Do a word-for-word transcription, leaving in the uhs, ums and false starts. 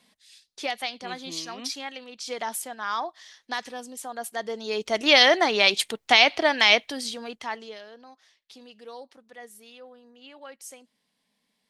que até então a gente não Uhum. tinha limite geracional na transmissão da cidadania italiana, e aí, tipo, tetranetos de um italiano que migrou para o Brasil em mil e oitocentos